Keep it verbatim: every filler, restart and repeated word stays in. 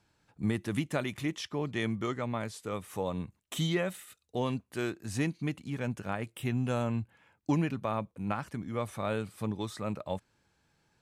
mit Vitali Klitschko, dem Bürgermeister von Kiew, und äh, sind mit ihren drei Kindern unmittelbar nach dem Überfall von Russland auf